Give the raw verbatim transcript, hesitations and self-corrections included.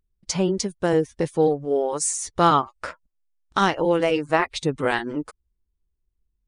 Taint of both before war's spark. I all a vector brank.